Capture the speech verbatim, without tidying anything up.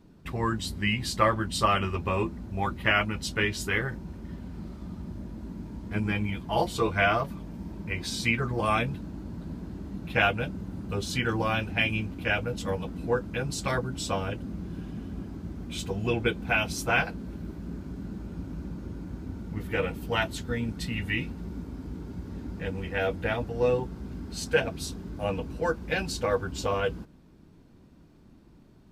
towards the starboard side of the boat, more cabinet space there. And then you also have a cedar lined cabinet. Those cedar lined hanging cabinets are on the port and starboard side. Just a little bit past that, we've got a flat screen T V, and we have down below steps on the port and starboard side